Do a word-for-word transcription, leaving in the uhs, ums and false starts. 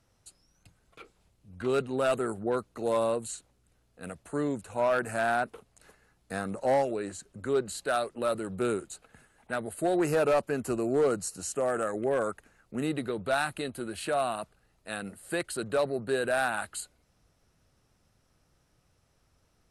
good leather work gloves, an approved hard hat, and always good stout leather boots. Now, before we head up into the woods to start our work, we need to go back into the shop and fix a double bit axe